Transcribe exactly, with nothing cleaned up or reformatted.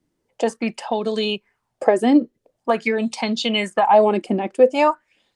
just be totally present. Like your intention is that I want to connect with you.